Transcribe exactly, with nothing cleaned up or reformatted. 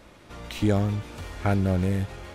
کیان، حنانه